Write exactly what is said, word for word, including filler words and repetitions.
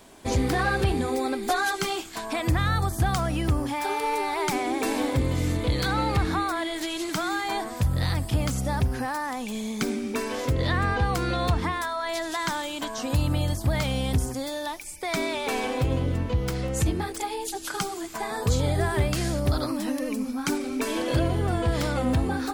You love me, no one above me, and I was all you had. And all my heart is beating for you, and I can't stop crying. I don't know how I allow you to treat me this way, and still I stay. See, my days are cold without you, without you, but I'm hurting while I'm leaving. And all my